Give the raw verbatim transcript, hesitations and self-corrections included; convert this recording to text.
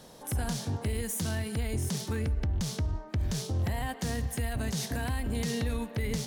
Из своей судьбы эта девочка не любит.